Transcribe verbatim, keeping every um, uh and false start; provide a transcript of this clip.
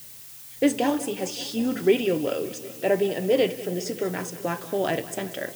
This galaxy has huge radio lobes that are being emitted from the supermassive black hole at its center.